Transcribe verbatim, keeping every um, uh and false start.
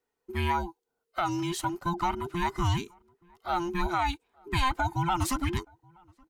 Beau, आंनि समखौ गारनो फैयाखै। आं बेवहाय बे फावखौ लानोसो फैदों।